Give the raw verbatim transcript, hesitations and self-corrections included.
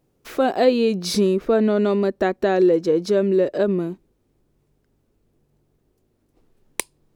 Fe eye dzĩ ƒe nɔnɔmetata le dzedzem le eme.